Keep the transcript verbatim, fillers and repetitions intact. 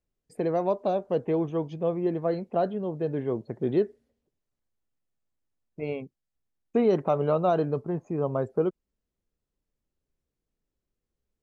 Se ele vai voltar, vai ter o jogo de novo e ele vai entrar de novo dentro do jogo, você acredita? Sim. Sim, ele tá milionário, ele não precisa, mas pelo